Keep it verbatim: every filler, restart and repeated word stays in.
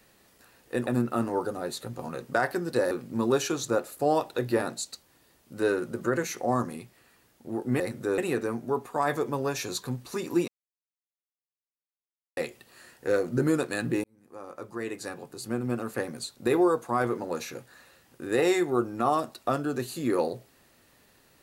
and an unorganized component. Back in the day, militias that fought against the, the British Army, were, many, the, many of them were private militias, completely uh, the Minutemen being uh, a great example of this. The Minutemen are famous. They were a private militia. They were not under the heel